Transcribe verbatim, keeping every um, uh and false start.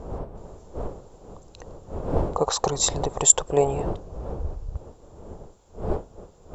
как скрыть следы преступления